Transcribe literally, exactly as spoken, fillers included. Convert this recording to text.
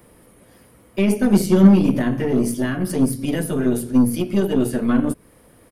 Esta visión militante del Islam se inspira sobre los principios de los hermanos